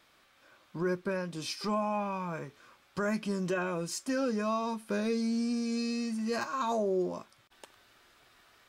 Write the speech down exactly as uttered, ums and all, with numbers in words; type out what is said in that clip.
Rip and destroy. Breaking down, steal your face. Ow.